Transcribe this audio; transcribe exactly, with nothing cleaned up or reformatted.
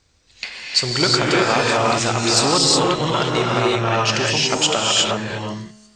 Zum Glück hat der Rat von dieser absurden und unannehmbaren Einstufung Abstand genommen.